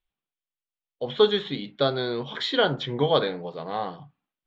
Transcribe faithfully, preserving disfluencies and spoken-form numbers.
없어질 수 있다는 확실한 증거가 되는 거잖아.